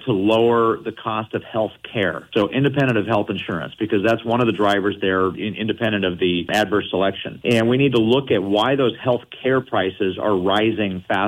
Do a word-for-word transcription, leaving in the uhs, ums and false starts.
to lower the cost of health care. So independent of health insurance, because that's one of the drivers there, in, independent of the adverse selection. And we need to look at why those health care prices are rising fast